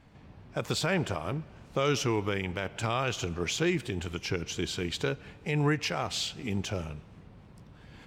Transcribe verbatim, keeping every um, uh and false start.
At the same time, those who are being baptised and received into the church this Easter enrich us in turn.